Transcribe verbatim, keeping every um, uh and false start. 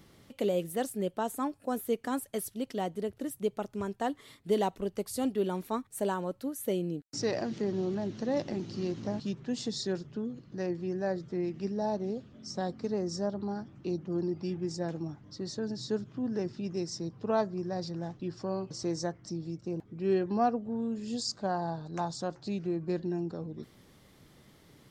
Que l'exerce n'est pas sans conséquences, explique la directrice départementale de la protection de l'enfant, Salamatou Seyni. C'est un phénomène très inquiétant qui touche surtout les villages de Guilare, Sacré, Zarma et Donidi Zarma. Ce sont surtout les filles de ces trois villages-là qui font ces activités, de Margou jusqu'à la sortie de Bernangaouri.